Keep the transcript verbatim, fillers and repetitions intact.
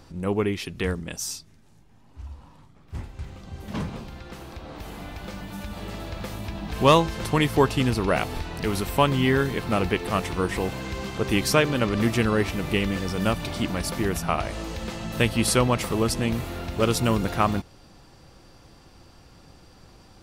Nobody should dare miss. Well, twenty fourteen is a wrap. It was a fun year, if not a bit controversial, but the excitement of a new generation of gaming is enough to keep my spirits high. Thank you so much for listening. Let us know in the comments.